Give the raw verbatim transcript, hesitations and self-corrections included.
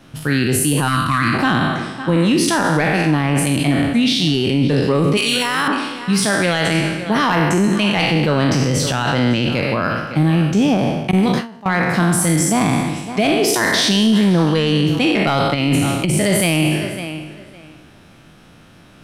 for you to see how far you've come. When you start recognizing and appreciating the growth that you have, you start realizing, wow, I didn't think I could go into this job and make it work. And I did. And look how far I've come since then. Then you start changing the way you think about things instead of saying,